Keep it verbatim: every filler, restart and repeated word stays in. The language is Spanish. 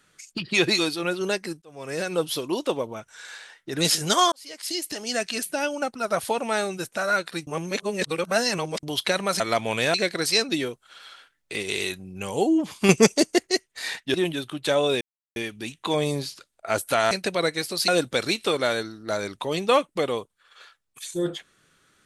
Y yo digo, eso no es una criptomoneda en lo absoluto, papá. Y él me dice, no, sí existe, mira, aquí está una plataforma donde está la criptomoneda con el no buscar más la moneda siga creciendo. Y yo, eh, no. Yo, yo he escuchado de, de bitcoins, hasta gente para que esto sea del perrito, la del, la del CoinDog, pero